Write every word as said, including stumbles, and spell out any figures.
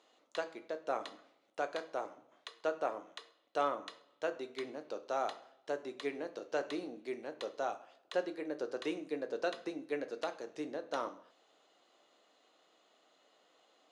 తకిట తాం తకతాం తతాం తాం తదిగిణ తొత తదిగిణ తొత దింగిణ తొత తదిగిణ తొత దింగిణ తొత దింగిణ తొత కదిన తాం